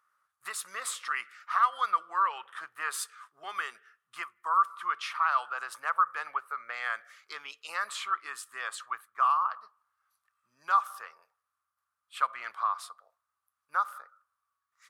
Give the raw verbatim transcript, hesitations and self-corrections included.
This mystery, how in the world could this woman give birth to a child that has never been with a man? And the answer is this: with God, nothing shall be impossible. Nothing.